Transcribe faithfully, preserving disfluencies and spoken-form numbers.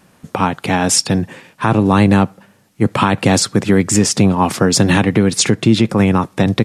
podcast and how to line up your podcast with your existing offers and how to do it strategically and authentically.